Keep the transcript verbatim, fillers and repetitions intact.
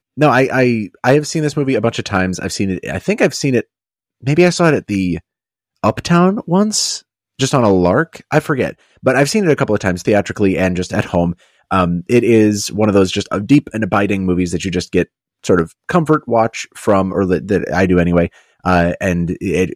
no, I, I, I have seen this movie a bunch of times. I've seen it. I think I've seen it. Maybe I saw it at the Uptown once, just on a lark. I forget, but I've seen it a couple of times theatrically and just at home. Um, it is one of those just deep and abiding movies that you just get sort of comfort watch from, or that, that I do anyway. Uh, and it